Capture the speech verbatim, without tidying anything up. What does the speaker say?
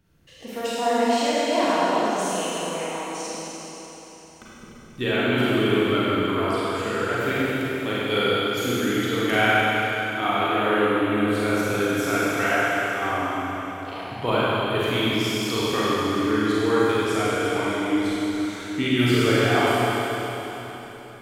The first part of next year? Yeah, I would love to see it before it happens to me. Yeah, I'm definitely looking back on River Rocks for sure. I think like the the Super Nintendo guy, uh, Yari Munoz has the inside track. Um, Yeah. but if he's still struggling with the injury tour, they decided to want to use he uses like an alpha